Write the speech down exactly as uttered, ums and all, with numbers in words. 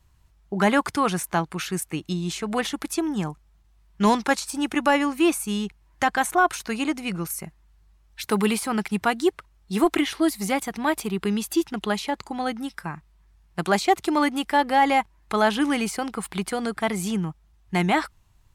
Уголек тоже стал пушистый и еще больше потемнел. Но он почти не прибавил в весе и так ослаб, что еле двигался. Чтобы лисенок не погиб, его пришлось взять от матери и поместить на площадку молодняка. На площадке молодняка Галя положила лисенка в плетеную корзину, на мягкую